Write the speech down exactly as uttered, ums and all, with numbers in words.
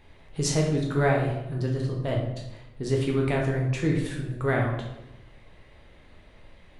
His head was grey and a little bent, as if he were gathering truth from the ground.